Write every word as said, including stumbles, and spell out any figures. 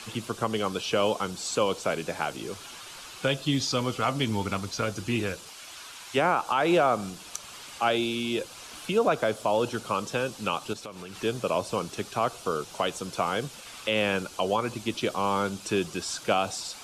Thank you for coming on the show. I'm so excited to have you. Thank you so much for having me, Morgan. I'm excited to be here. Yeah, I um, I feel like I followed your content, not just on LinkedIn, but also on TikTok for quite some time. And I wanted to get you on to discuss